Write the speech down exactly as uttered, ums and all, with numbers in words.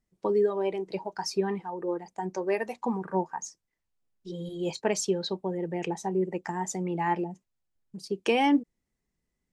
podido ver en tres ocasiones auroras, tanto verdes como rojas. Y es precioso poder verlas salir de casa y mirarlas. Así que